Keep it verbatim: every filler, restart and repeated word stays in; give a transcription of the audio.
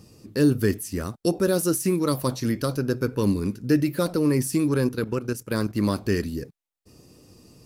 Helvetia operează singura facilitate de pe Pământ dedicată unei singure întrebări despre antimaterie.